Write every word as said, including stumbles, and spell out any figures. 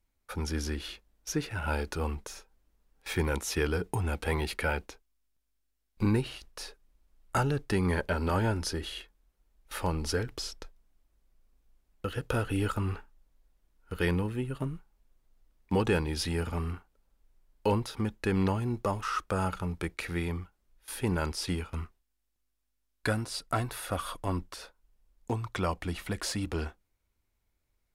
schaffen Sie sich Sicherheit und finanzielle Unabhängigkeit. Nicht alle Dinge erneuern sich von selbst. Reparieren, renovieren, modernisieren und mit dem neuen Bausparen bequem finanzieren. Ganz einfach und unglaublich flexibel.